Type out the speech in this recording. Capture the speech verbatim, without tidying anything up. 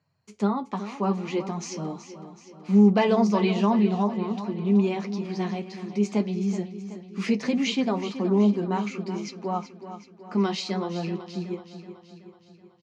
Destin, parfois, vous jette un sort, vous balance dans les jambes une rencontre, une lumière qui vous arrête, vous déstabilise, vous fait trébucher dans votre longue marche au désespoir, comme un chien dans un jeu de quilles.